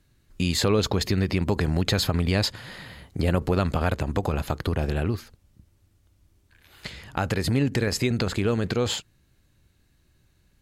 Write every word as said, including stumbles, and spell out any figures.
Y solo es cuestión de tiempo que muchas familias ya no puedan pagar tampoco la factura de la luz. A tres mil trescientos kilómetros